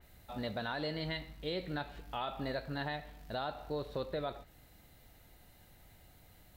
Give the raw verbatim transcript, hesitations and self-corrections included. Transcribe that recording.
आपने बना लेने हैं। एक नक्श आपने रखना है रात को सोते वक्त